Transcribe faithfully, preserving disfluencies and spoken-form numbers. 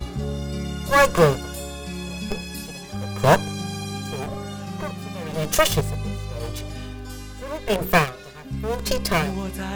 Flagrant. Club. Two. Got to the very nutritious at this stage. Food being found to have forty times